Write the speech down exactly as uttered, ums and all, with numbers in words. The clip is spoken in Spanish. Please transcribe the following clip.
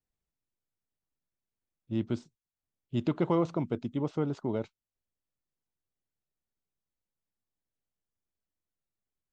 Y pues, ¿y tú qué juegos competitivos sueles jugar?